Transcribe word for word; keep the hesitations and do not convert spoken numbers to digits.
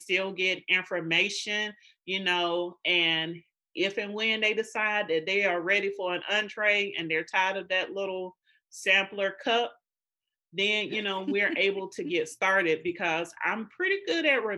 still get information, you know, and if and when they decide that they are ready for an entree and they're tired of that little sampler cup, then, you know, we're able to get started, because I'm pretty good at